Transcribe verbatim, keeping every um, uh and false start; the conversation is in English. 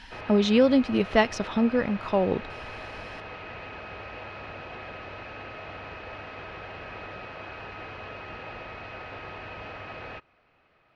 I was yielding to the effects of hunger and cold.